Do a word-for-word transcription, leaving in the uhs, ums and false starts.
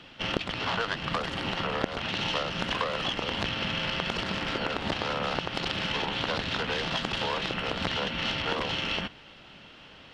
Pacific questions are asked about the quest, and, and uh, we've got a good answer for it. Uh, thank you, Bill.